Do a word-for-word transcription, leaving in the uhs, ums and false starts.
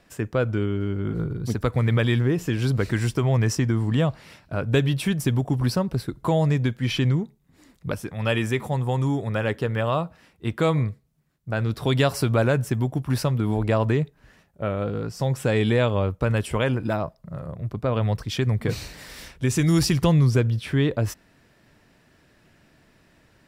C'est pas de, oui. c'est pas qu'on est mal élevé, c'est juste bah, que justement on essaye de vous lire. Euh, d'habitude, c'est beaucoup plus simple parce que quand on est depuis chez nous, bah, c'est, on a les écrans devant nous, on a la caméra, et comme bah, notre regard se balade, c'est beaucoup plus simple de vous regarder euh, sans que ça ait l'air euh, pas naturel. Là, euh, on peut pas vraiment tricher, donc euh, laissez-nous aussi le temps de nous habituer à